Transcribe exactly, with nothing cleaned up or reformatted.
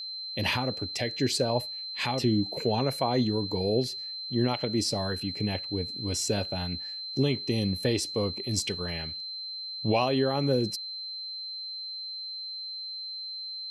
and how to protect yourself, how to quantify your goals, you're not going to be sorry if you connect with, with Seth on LinkedIn, Facebook, Instagram. While you're on the